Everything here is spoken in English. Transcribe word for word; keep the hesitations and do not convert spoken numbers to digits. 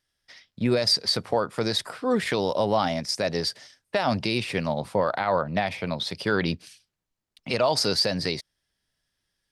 U S support for this crucial alliance that is foundational for our national security. It also sends a